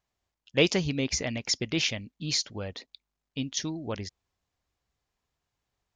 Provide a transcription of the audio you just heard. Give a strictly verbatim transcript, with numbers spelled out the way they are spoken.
Later he makes an expedition eastward into what is